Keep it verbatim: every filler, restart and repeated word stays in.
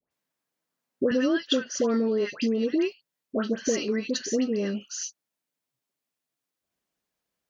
The village was formerly a community of the Saint Regis Indians.